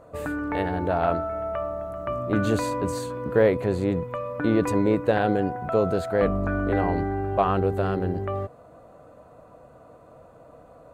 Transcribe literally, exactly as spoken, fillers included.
And um, you just, it's great because you, you get to meet them and build this great, you know, bond with them. And